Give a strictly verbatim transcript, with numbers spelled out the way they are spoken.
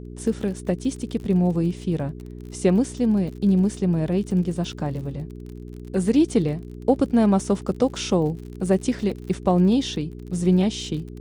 цифры статистики прямого эфира, все мыслимые и немыслимые рейтинги зашкаливали. Зрители, опытная массовка ток-шоу, затихли и в полнейшей, в звенящей,